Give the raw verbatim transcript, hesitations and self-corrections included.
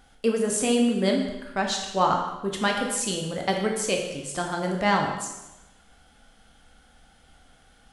It was the same limp, crushed walk which Mike had seen when Edward's safety still hung in the balance.